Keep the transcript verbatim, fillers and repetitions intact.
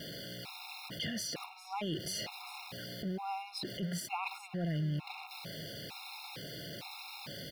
Just right was exactly what I needed.